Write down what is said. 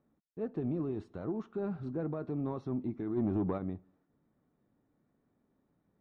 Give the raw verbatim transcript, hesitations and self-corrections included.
Эта милая старушка с горбатым носом и кривыми зубами